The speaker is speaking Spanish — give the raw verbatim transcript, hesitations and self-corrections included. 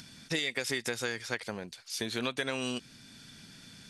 Sí, en casita, esa- exactamente. Si, si uno tiene un,